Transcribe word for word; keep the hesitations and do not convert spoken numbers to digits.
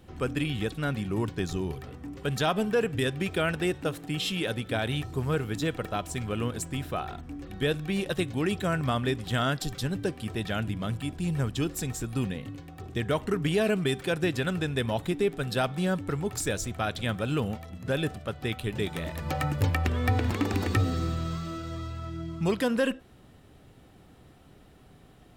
ਪੱਧਰੀ ਯਤਨਾਂ ਦੀ ਲੋੜ ਤੇ ਜ਼ੋਰ। ਪੰਜਾਬ ਅੰਦਰ ਬੇਅਦਬੀ ਕਾਂਡ ਦੇ ਤਫਤੀਸ਼ੀ ਅਧਿਕਾਰੀ ਕੁੰਵਰ ਵਿਜੇ ਪ੍ਰਤਾਪ ਸਿੰਘ ਵੱਲੋਂ ਅਸਤੀਫਾ। ਬੇਅਦਬੀ ਅਤੇ ਗੋਲੀ ਕਾਂਡ ਮਾਮਲੇ ਦੀ ਜਾਂਚ ਜਨਤਕ ਕੀਤੇ ਜਾਣ ਦੀ ਮੰਗ ਕੀਤੀ ਨਵਜੋਤ ਸਿੰਘ ਸਿੱਧੂ ਨੇ। ਤੇ ਡਾਕਟਰ ਬੀ ਆਰ ਅੰਬੇਦਕਰ ਦੇ ਜਨਮ ਦਿਨ ਦੇ ਮੌਕੇ ਤੇ ਪੰਜਾਬ ਦੀਆਂ ਪ੍ਰਮੁੱਖ ਸਿਆਸੀ ਪਾਰਟੀਆਂ ਵੱਲੋਂ ਦਲਿਤ ਪੱਤੇ ਖੇਡੇ ਗਏ। ਮੁਲਕ ਅੰਦਰ